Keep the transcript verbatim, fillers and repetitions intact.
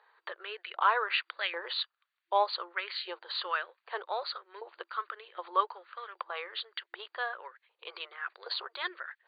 that made the Irish players, also racy of the soil, can also move the company of local photo players in Topeka or Indianapolis or Denver.